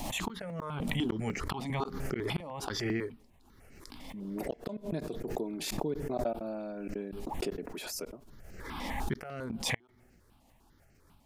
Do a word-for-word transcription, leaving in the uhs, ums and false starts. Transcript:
시골 생활이 너무 좋다고 생각을 해요, 사실. 음, 어떤 면에서 조금 시골 생활을 좋게 보셨어요? 일단 제가